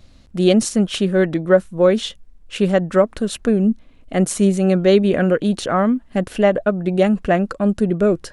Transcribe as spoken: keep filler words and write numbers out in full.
The instant she heard the gruff voice, she had dropped her spoon and, seizing a baby under each arm, had fled up the gangplank onto the boat.